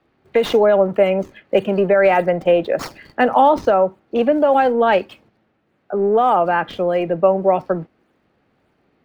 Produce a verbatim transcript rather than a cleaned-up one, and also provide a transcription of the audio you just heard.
fish oil and things, they can be very advantageous. And also, even though I like, I love actually the bone broth for